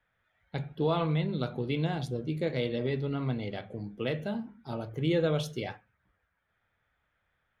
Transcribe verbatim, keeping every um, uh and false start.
Actualment la Codina es dedica gairebé d'una manera completa a la cria de bestiar.